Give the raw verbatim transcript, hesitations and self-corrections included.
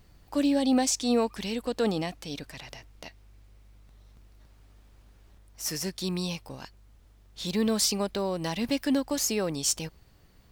こり割り増し金をくれることになっているからだった。鈴木美恵子は昼の仕事をなるべく残すようにして